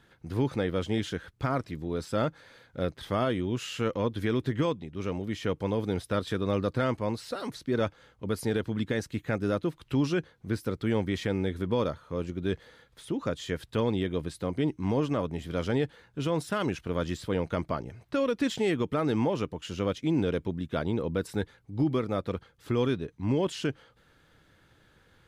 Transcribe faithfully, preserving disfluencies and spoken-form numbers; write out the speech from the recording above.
dwóch najważniejszych partii w U S A trwa już od wielu tygodni. Dużo mówi się o ponownym starcie Donalda Trumpa. On sam wspiera obecnie republikańskich kandydatów, którzy wystartują w jesiennych wyborach. Choć gdy wsłuchać się w ton jego wystąpień, można odnieść wrażenie, że on sam już prowadzi swoją kampanię. Teoretycznie jego plany może pokrzyżować inny republikanin, obecny gubernator Florydy, młodszy